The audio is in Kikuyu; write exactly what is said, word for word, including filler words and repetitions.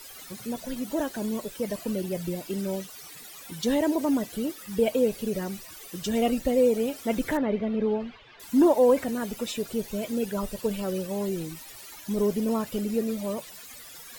na kuhingura kanua ukienda kumeria mbia ino. Njohera muthamaki mbia iyo ikirira. Njohera rita riri na ndikanariganirwo. No owe kana thiku ciukite ningahota kuriha wega uyu. Muruthi ni wake nilio ni horo